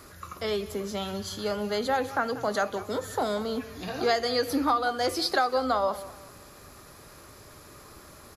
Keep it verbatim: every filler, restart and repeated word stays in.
Eita, gente, eu não vejo a hora de ficar no ponto, já tô com fome. E o Edenilson enrolando nesse estrogonofe.